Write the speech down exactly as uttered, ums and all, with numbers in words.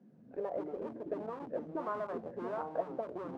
Eine L T E-Verbindung ist normalerweise höher als bei U M